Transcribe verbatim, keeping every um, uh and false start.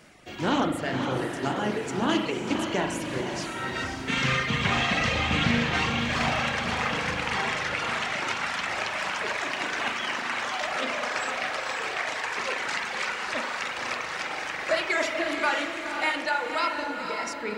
Now on Central, it's live, it's lively, it's gas fit. Thank you, everybody, and uh, welcome to Gas Creek.